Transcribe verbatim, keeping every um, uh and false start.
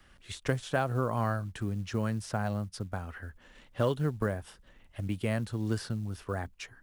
She stretched out her arm to enjoin silence about her, held her breath, and began to listen with rapture.